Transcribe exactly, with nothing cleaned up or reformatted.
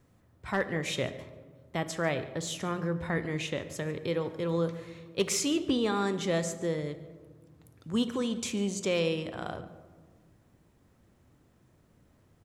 Partnership. That's right, a stronger partnership. So it'll it'll exceed beyond just the weekly Tuesday uh,